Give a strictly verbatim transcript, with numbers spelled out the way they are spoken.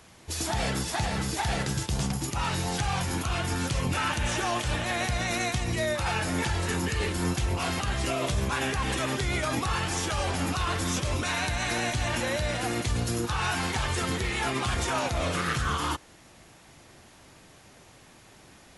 Hey, hey, hey. Macho, macho, macho man, yeah. I got to be a macho. I got to be a macho, macho man, yeah. I got to be a macho.